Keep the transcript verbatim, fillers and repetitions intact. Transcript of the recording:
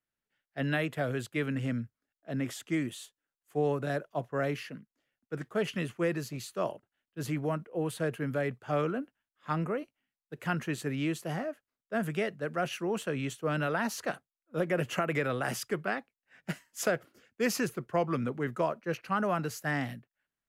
and NATO has given him an excuse for that operation. But the question is, where does he stop? Does he want also to invade Poland, Hungary, the countries that he used to have? Don't forget that Russia also used to own Alaska. They're going to try to get Alaska back. So this is the problem that we've got, just trying to understand